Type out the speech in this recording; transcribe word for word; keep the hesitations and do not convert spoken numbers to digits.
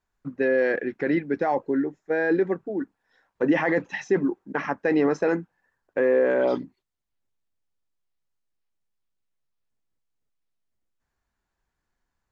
الكارير بتاعه كله في ليفربول، فدي حاجه تحسب له. الناحيه التانيه مثلا آه،